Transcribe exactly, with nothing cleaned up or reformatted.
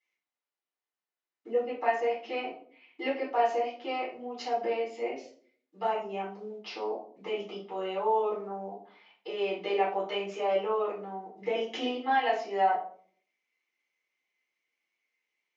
Lo que pasa es que, lo que pasa es que muchas veces varía mucho del tipo de horno, eh, de la potencia del horno, del clima de la ciudad.